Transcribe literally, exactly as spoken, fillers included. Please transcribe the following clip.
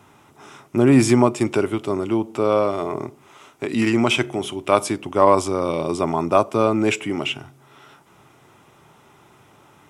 нали, взимат интервюта, нали, от, а, или имаше консултации тогава за, за мандата, нещо имаше.